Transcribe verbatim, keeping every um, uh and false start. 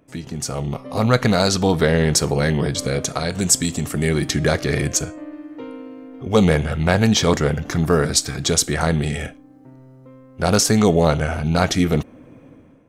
speaking some unrecognizable variants of a language that I've been speaking for nearly two decades. Women, men, and children conversed just behind me. Not a single one, not even